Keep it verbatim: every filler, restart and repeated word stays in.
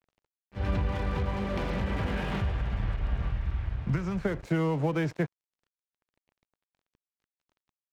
Дезінфекцію водоізтікань